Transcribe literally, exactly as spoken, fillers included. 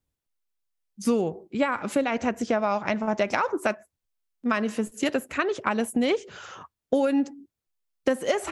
So, ja, vielleicht hat sich aber auch einfach der Glaubenssatz manifestiert, das kann ich alles nicht. Und das ist